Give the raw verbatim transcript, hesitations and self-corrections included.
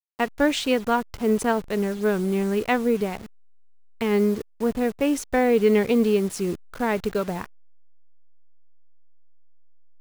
At first she had locked herself in her room nearly every day, and, with her face buried in her Indian suit, cried to go back.